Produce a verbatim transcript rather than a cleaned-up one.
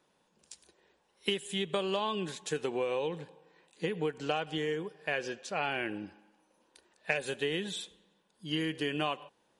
If you belonged to the world, it would love you as its own. As it is, you do not